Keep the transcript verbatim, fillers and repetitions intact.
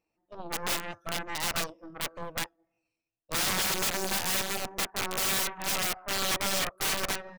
إنما كان عليكم رقيبا يا أيها الذين آمنوا اتقوا الله وقولوا قولا